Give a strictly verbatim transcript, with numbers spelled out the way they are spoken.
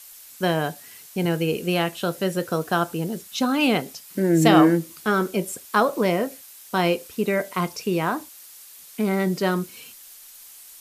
the, you know, the, the actual physical copy, and it's giant. Mm-hmm. So um, it's Outlive by Peter Attia. And um,